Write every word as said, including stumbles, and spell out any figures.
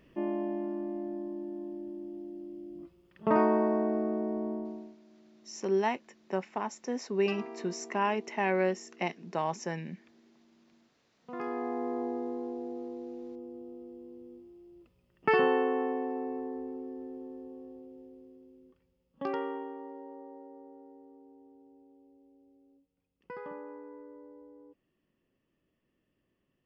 Select the fastest way to Sky Terrace at Dawson.